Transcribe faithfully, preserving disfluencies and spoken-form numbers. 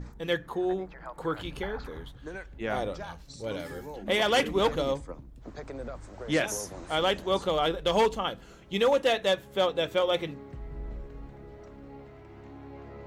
And they're cool, quirky characters. Yeah. I don't know. Whatever. Hey, I liked Wilco. I'm picking it up from Grace. Yes. I liked Wilco I, the whole time. You know what that, that felt that felt like in